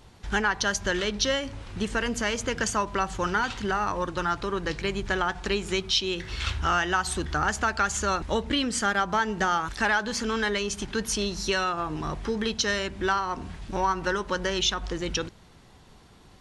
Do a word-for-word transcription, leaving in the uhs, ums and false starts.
În această lege, diferența este că s-au plafonat la ordonatorul de credite la treizeci la sută. Asta ca să oprim sarabanda care a dus în unele instituții publice la o anvelopă de șaptezeci.